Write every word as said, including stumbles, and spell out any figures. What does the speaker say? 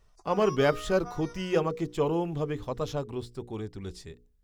আমার ব্যবসার ক্ষতি আমাকে চরমভাবে হতাশাগ্রস্ত করে তুলেছে।